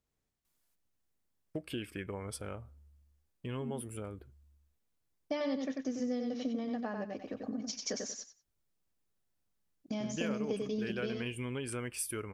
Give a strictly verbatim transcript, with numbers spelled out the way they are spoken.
Çok keyifliydi o mesela. İnanılmaz güzeldi. Yani Türk dizilerinde, filmlerinde ben de bekliyorum açıkçası. Yani Bir ara senin oturup dediğin Leyla ile gibi Mecnun'u izlemek istiyorum.